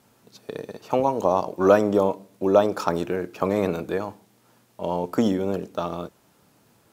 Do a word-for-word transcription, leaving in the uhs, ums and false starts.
이제 현관과 온라인, 경, 온라인 강의를 병행했는데요. 어, 그 이유는 일단